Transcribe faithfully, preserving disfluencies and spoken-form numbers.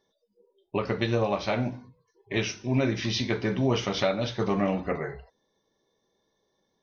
La Capella de la Sang és un edifici que té dues façanes que donen al carrer.